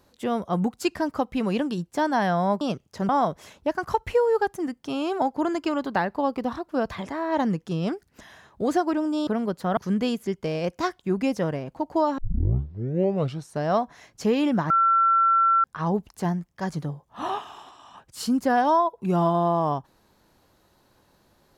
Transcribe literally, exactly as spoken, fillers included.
좀 어, 묵직한 커피 뭐 이런 게 있잖아요. 저는 약간 커피 우유 같은 느낌 어, 그런 느낌으로 또 날 것 같기도 하고요. 달달한 느낌. 오사구육 님 그런 것처럼 군대 있을 때 딱 요 계절에 코코아 뭐 마셨어요? 제일 많이 아홉 잔까지도. 진짜요? 야